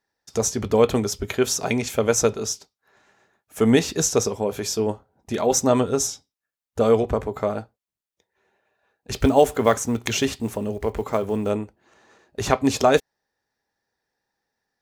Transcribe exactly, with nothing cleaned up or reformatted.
dass die Bedeutung des Begriffs eigentlich verwässert ist. Für mich ist das auch häufig so. Die Ausnahme ist der Europapokal. Ich bin aufgewachsen mit Geschichten von Europapokalwundern. Ich habe nicht live